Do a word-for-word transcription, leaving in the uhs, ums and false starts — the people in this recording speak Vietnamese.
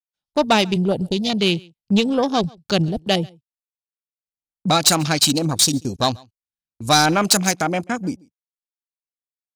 Có bài bình luận với nhan đề những lỗ hổng cần lấp đầy. ba trăm hai mươi chín em học sinh tử vong và năm trăm hai mươi tám em khác bị